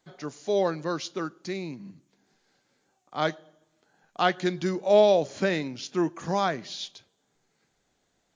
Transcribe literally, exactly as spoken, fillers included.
Chapter four and verse thirteen. I, I can do all things through Christ